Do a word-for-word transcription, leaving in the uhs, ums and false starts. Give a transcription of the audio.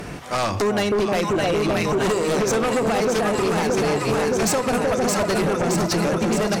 Oh. two ninety-five lang. So, magbabayad sa mga three hundred. So, sobrang pagkasadali po sa